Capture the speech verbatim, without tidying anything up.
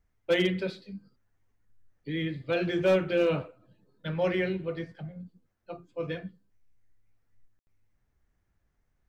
Very interesting. It is well-deserved uh, memorial what is coming up for them.